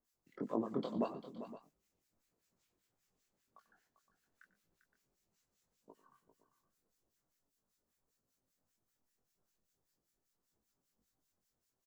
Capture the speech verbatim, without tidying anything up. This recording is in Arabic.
تبقى مربوطة ببعض.